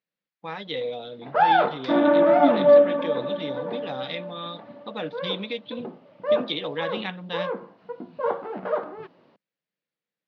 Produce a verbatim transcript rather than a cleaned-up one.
Khóa về, ờ, luyện thi thì, ờ, em lúc em sắp ra trường á, thì hổng biết là em, ơ, có phải là thi mấy cái chứng chứng chỉ đầu ra tiếng Anh hông ta?